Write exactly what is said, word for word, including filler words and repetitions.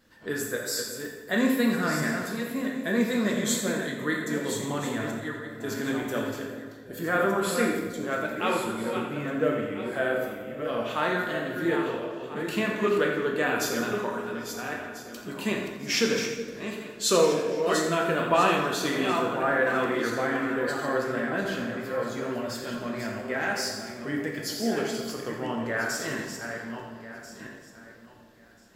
is this. Anything high-end, anything that you spend a great deal of money on is going to be delicate. If you have a Mercedes, you have an Audi, you have a B M W, you have a higher-end vehicle, you can't put regular gas in that car. You can't. You shouldn't. So, are you not going to buy a Mercedes or buy an Audi or buy any of those cars that I mentioned because you don't want to spend money on the gas, or you think it's foolish to put the wrong gas in?